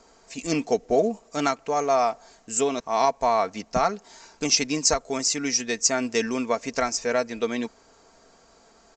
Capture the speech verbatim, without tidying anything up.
în Copou, în actuala zonă a APA Vital, când ședința Consiliului Județean de luni va fi transferat din domeniul